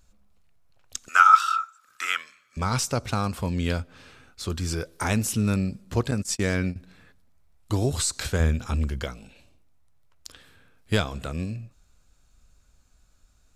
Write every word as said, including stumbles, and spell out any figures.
nach dem Masterplan von mir so diese einzelnen potenziellen Geruchsquellen angegangen. Ja, und dann